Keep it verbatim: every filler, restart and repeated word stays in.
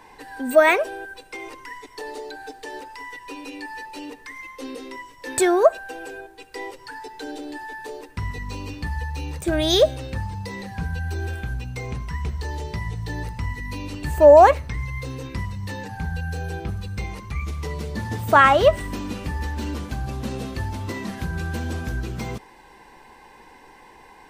One, two, three, four, five,